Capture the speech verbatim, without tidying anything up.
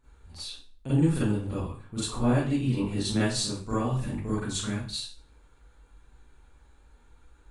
A Newfoundland dog was quietly eating his mess of broth and broken scraps.